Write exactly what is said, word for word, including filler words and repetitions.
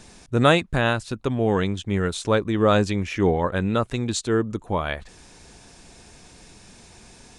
The night passed at the moorings near a slightly rising shore, and nothing disturbed the quiet.